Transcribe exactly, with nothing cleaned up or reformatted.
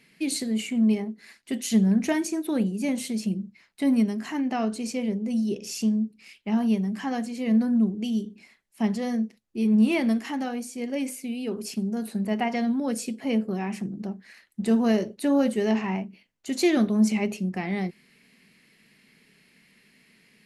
意识的训练，就只能专心做一件事情，就你能看到这些人的野心，然后也能看到这些人的努力，反正也你也能看到一些类似于友情的存在，大家的默契配合啊什么的，你就会就会觉得还就这种东西还挺感染。